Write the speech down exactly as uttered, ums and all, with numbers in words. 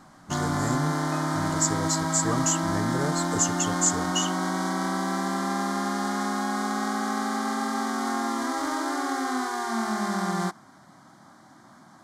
Procediment en les seves seccions, membres o subseccions.